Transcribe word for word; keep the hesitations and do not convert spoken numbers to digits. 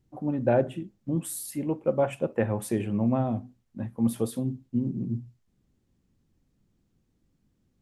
comunidade num silo para baixo da terra, ou seja, numa, né, como se fosse um, um,